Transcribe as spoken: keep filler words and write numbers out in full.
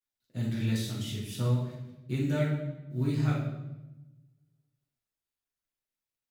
and relationships. So in that we have